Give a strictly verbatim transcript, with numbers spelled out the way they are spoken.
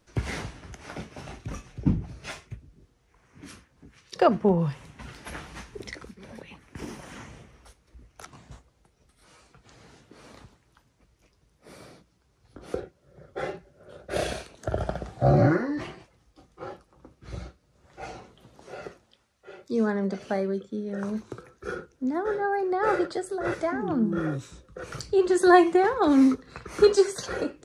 Good boy. Good boy. You want him to play with you? No, no, right now. He just laid down. He just laid down. He just laid